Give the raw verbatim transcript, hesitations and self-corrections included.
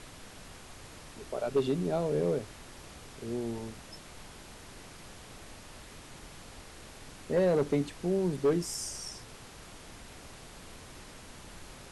Uma parada genial, é, ué. Eu... É, ela tem tipo uns dois...